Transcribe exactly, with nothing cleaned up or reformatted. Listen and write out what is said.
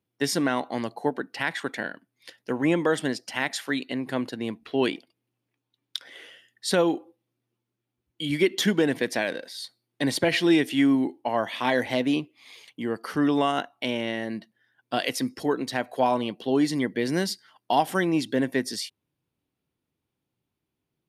this amount on the corporate tax return. The reimbursement is tax-free income to the employee. So you get two benefits out of this. And especially if you are hire heavy, you accrue a lot, and uh, it's important to have quality employees in your business, offering these benefits is